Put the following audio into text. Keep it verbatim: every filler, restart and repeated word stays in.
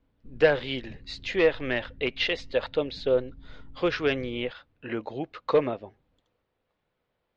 Daryl Stuermer et Chester Thompson rejoignirent le groupe comme avant.